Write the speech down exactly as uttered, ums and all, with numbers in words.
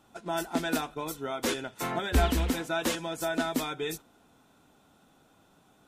Man, I'm a lockout Robin. I'm a lockout Mister Demus and a Bobbin.